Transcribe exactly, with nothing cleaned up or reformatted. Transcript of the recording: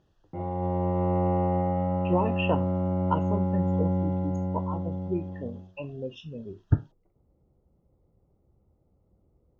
Drive shafts are sometimes also used for other vehicles and machinery.